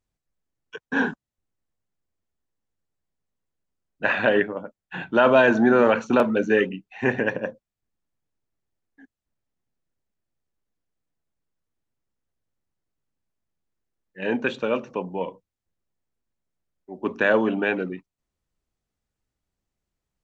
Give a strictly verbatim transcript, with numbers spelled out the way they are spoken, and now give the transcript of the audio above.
ايوه. لا بقى يا زميلي، انا بغسلها بمزاجي. يعني انت اشتغلت طباخ وكنت هاوي المهنه دي؟